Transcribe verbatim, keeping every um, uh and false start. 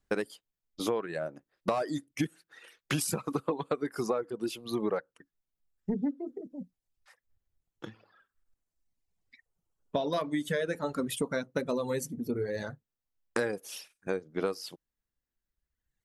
gerek zor yani. Daha ilk gün bir saat vardı, kız arkadaşımızı bıraktık. Vallahi bu hikayede kanka biz çok hayatta kalamayız gibi duruyor ya. Evet, evet biraz